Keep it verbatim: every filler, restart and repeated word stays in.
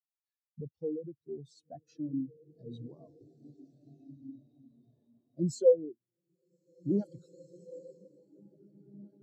the political spectrum as well. And so we have to